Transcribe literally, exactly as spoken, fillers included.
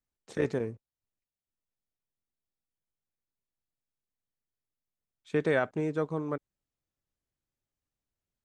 সেটাই। সেটাই আপনি যখন মানে